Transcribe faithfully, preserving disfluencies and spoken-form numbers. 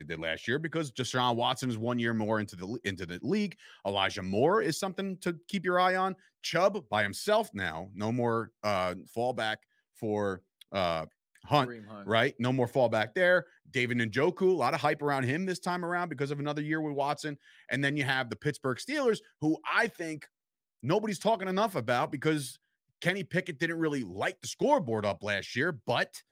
did last year because Deshaun Watson is one year more into the into the league. Elijah Moore is something to keep your eye on. Chubb by himself now, no more uh, fallback for uh, Hunt, Hunt, right? No more fallback there. David Njoku, a lot of hype around him this time around because of another year with Watson. And then you have the Pittsburgh Steelers, who I think nobody's talking enough about because Kenny Pickett didn't really light the scoreboard up last year, but